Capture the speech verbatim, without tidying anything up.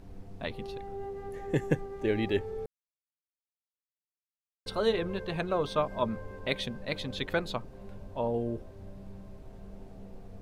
Jeg er ikke helt sikker. Det er jo lige det. Tredje emne, det handler jo så om action, action sekvenser, og